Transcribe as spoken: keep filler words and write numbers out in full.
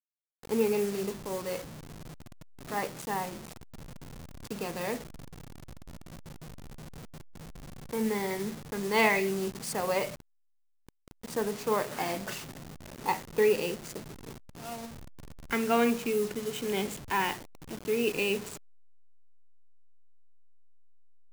and you're going to need to fold it right sides together. And then from there you need to sew it, sew the short edge at three eighths. I'm going to position this at a three eighths